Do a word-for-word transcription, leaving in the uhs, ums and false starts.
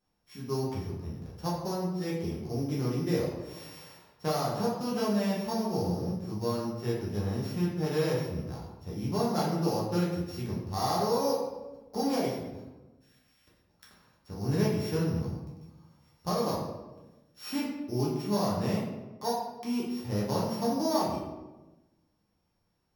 큐도 계속됩니다. 첫 번째 게임 공기놀이인데요. 자, 첫 도전에 성공, 두 번째 도전에 실패를 했습니다. 자, 이번 난이도 어떨지 지금 바로 공개하겠습니다. 자, 오늘의 미션은요, 바로 바로 십오 초 안에 꺾기 세 번 성공하기.